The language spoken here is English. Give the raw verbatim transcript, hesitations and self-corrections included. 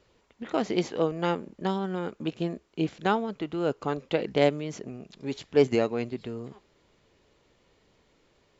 because it's oh now now now begin if now want to do a contract there means mm, which place they are going to do.